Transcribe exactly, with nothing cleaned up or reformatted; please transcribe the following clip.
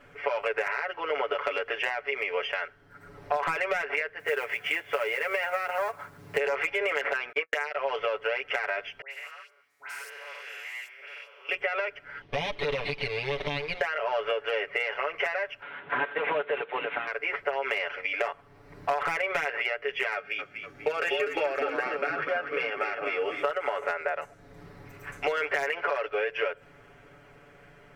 فاقد هر گونه مداخلات جوی میباشند. آخرین وضعیت ترافیکی سایر محورها: ترافیک نیمه سنگین در آزادراه کرج کلک و ترافیک نیمه سنگین در آزادراه تهران کرج حد فاصله پل فردیس تا مهرویلا. آخرین وضعیت جوی: بارش باران در برخی از محورهای استان مازندران. مهمترین کارگاه جاده